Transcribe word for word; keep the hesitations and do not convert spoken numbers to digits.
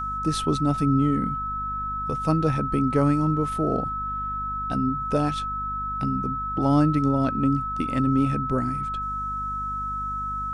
This was nothing new. The thunder had been going on before, and that, and the blinding lightning, the enemy had braved.